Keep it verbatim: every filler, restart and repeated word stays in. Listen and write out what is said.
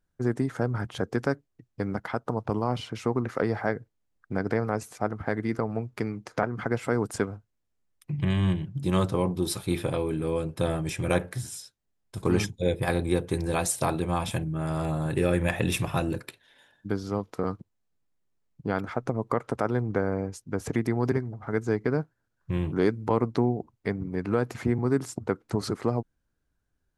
زي دي فاهم هتشتتك انك حتى ما تطلعش شغل في اي حاجة، انك دايما عايز تتعلم حاجة جديدة وممكن تتعلم حاجة شوية وتسيبها. امم دي نقطة برضو سخيفة أوي، اللي هو أنت مش مركز. أنت كل امم شوية في حاجة جديدة بتنزل عايز تتعلمها عشان ما ال إيه آي ما يحلش محلك. بالظبط اه. يعني حتى فكرت اتعلم ده ده ثري دي موديلنج وحاجات زي كده. امم لقيت برضو ان دلوقتي في موديلز انت بتوصف لها